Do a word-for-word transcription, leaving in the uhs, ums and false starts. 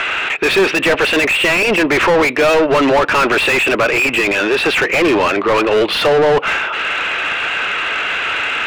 This is the Jefferson Exchange, and before we go, one more conversation about aging, and this is for anyone growing old solo